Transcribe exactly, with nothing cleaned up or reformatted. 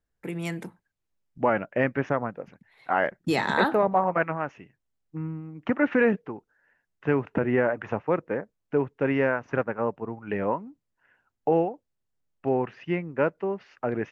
Aburrimiento. Bueno, empezamos entonces. A ver, esto Ya. va más o menos así. Mm, ¿qué prefieres tú? ¿Te gustaría, empieza fuerte, ¿eh? ¿Te gustaría ser atacado por un león o por cien gatos agresivos?